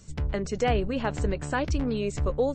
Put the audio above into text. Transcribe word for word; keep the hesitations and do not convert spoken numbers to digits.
And today we have some exciting news for all